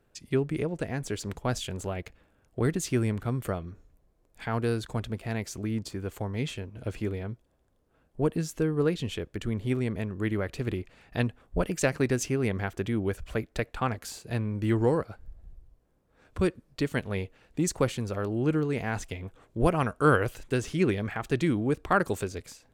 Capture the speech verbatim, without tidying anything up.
you'll be able to answer some questions like, where does helium come from? How does quantum mechanics lead to the formation of helium? What is the relationship between helium and radioactivity? And what exactly does helium have to do with plate tectonics and the aurora? Put differently, these questions are literally asking, what on earth does helium have to do with particle physics?